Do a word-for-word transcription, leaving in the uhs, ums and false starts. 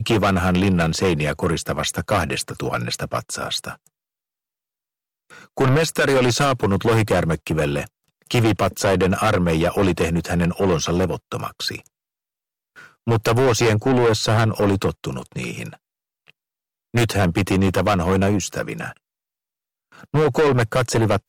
ikivanhan linnan seiniä koristavasta kahdesta tuhannesta patsaasta. Kun mestari oli saapunut Lohikäärmekivelle, kivipatsaiden armeija oli tehnyt hänen olonsa levottomaksi. Mutta vuosien kuluessa hän oli tottunut niihin. Nyt hän piti niitä vanhoina ystävinä. Nuo kolme katselivat